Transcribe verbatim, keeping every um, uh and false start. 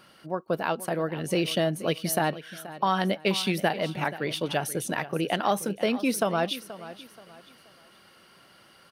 work with outside organizations, like you said, on issues that impact racial justice and equity. And also, thank you so much